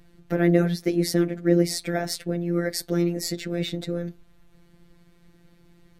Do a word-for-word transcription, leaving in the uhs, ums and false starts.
but I noticed that you sounded really stressed when you were explaining the situation to him.